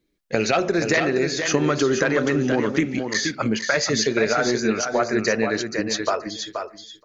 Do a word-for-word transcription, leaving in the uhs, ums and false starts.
Els altres gèneres són majoritàriament monotípics, amb espècies segregades dels quatre gèneres principals.